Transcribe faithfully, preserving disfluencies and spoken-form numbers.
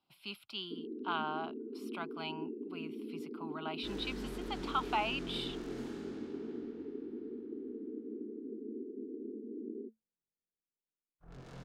fifty are struggling with physical relationships. Is this a tough age?